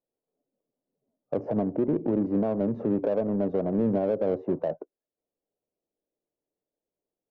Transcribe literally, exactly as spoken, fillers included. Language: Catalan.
El cementiri originalment s'ubicava en una zona allunyada de la ciutat.